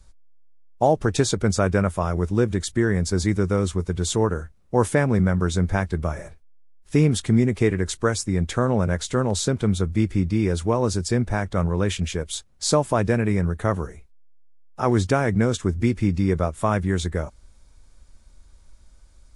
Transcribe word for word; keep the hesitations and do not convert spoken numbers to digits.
All participants identify with lived experience as either those with the disorder, or family members impacted by it. Themes communicated express the internal and external symptoms of B P D as well as its impact on relationships, self-identity and recovery. I was diagnosed with B P D about five years ago.